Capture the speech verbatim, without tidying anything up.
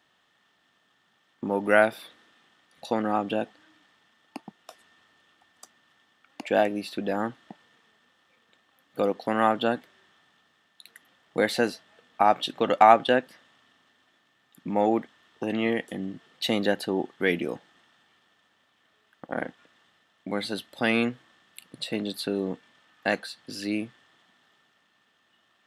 MoGraph, cloner object. Drag these two down. Go to cloner object. Where it says object, go to object, mode, linear, and change that to radial. Alright. Where it says plane, change it to X Z.